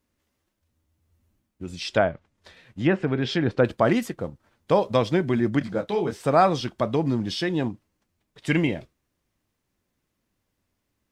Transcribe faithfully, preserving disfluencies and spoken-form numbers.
Зачитаю. Если вы решили стать политиком, то должны были быть готовы сразу же к подобным решениям, к тюрьме.